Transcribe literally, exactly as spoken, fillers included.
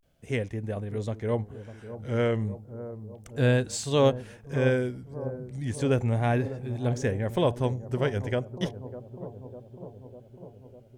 hele tiden det han driver og snakker om. Um, uh, så uh, viser jo denne her lanseringen i hvert fall, at han, det var en ting han ikke